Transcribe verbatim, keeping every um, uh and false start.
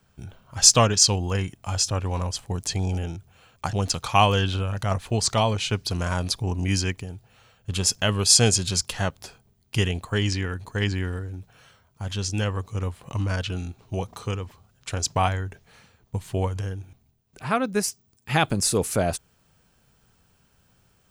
I started so late. I started when I was fourteen, and I went to college. I got a full scholarship to Manhattan School of Music, and it just, ever since, it just kept getting crazier and crazier, and I just never could have imagined what could have transpired before then. How did this happen so fast?